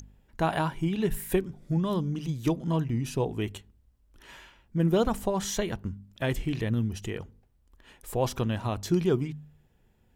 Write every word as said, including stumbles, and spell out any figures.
der er hele fem hundrede millioner lysår væk. Men hvad der forårsager den, er et helt andet mysterium. Forskerne har tidligere vist,